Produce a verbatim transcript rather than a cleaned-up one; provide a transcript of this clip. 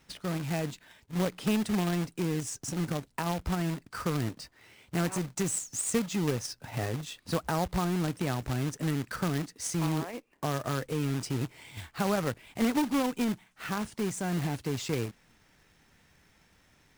growing hedge. What came to mind is something called alpine currant. Now, it's a deciduous hedge, so alpine like the alpines, and then currant, C U R R A N T. However, and it will grow in half-day sun, half-day shade.